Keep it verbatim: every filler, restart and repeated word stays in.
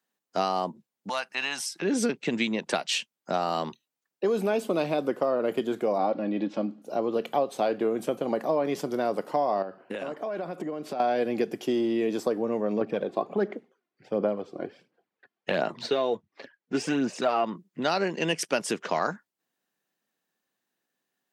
Um, but it is it is a convenient touch. Um, it was nice when I had the car and I could just go out and I needed some. I was like outside doing something. I'm like, oh, I need something out of the car. Yeah. I'm like, oh, I don't have to go inside and get the key. I just like went over and looked at it. So click. So that was nice. Yeah. So this is um, not an inexpensive car.